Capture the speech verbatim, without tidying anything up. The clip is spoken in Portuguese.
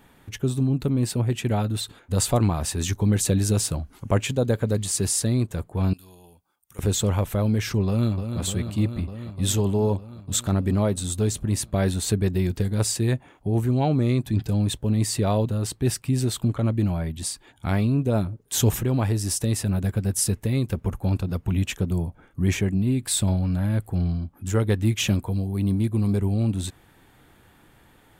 do mundo também são retirados das farmácias de comercialização. A partir da década de sessenta, quando o professor Rafael Mechoulam, com a sua equipe, isolou os canabinoides, os dois principais, o C B D e o T H C, houve um aumento, então, exponencial das pesquisas com canabinoides. Ainda sofreu uma resistência na década de setenta por conta da política do Richard Nixon, né, com drug addiction como o inimigo número um dos